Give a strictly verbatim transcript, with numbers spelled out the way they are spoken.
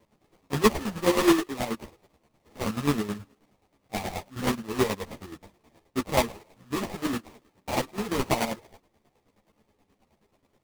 So this is very, like, for me, uh, made me real of it. Because this week, I either had